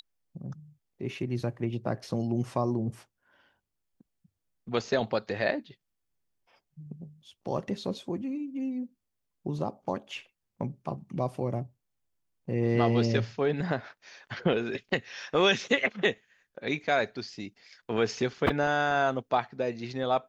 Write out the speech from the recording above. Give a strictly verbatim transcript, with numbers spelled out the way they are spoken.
Deixa eles acreditar que são lunfa-lunfa. Você é um Potterhead? Os Potter só se for de, de usar pote pra baforar. Mas você É... foi na. Você. Você... Aí, cara, tossi. Você foi na... no parque da Disney lá